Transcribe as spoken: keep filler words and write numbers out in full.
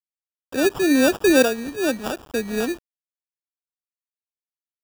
Третье место Евровидение двадцать один.